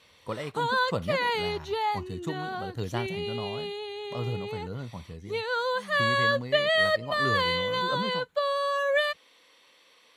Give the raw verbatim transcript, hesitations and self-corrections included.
Có lẽ công thức chuẩn nhất là khoảng trời chung ấy, và thời gian dành cho nó ấy, bao giờ nó phải lớn hơn khoảng trời riêng. Thì như thế nó mới là cái ngọn lửa để nó ấm được thôi.